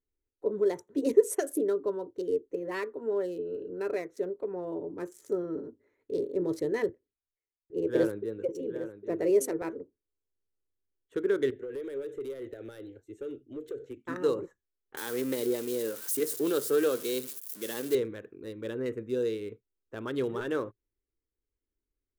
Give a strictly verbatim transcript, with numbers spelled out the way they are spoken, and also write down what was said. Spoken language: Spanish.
Como las piensas, sino como que te da como el una reacción como más, uh, e emocional. Eh, pero Claro, entiendo, claro, entiendo. trataría de salvarlo. Yo creo que el problema igual sería el tamaño. Si son muchos Ah, chiquitos, bueno. a mí me daría miedo. Si es uno solo que es grande, en ver en grande en el sentido de tamaño Ajá. humano